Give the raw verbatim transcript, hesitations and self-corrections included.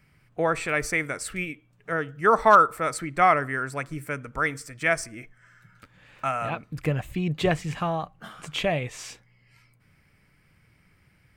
Or should I save that sweet, or your heart for that sweet daughter of yours, like he fed the brains to Jesse? Um, yep, it's gonna feed Jesse's heart to Chase.